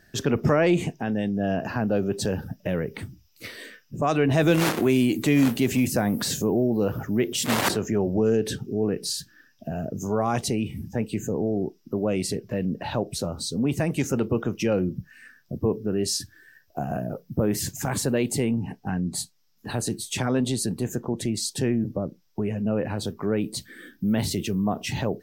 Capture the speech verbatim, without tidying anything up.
Just going to pray and then uh, hand over to Eric. Father in heaven, we do give you thanks for all the richness of your word, all its uh, variety. Thank you for all the ways it then helps us. And we thank you for the book of Job, a book that is uh, both fascinating and has its challenges and difficulties too, but we know it has a great message and much help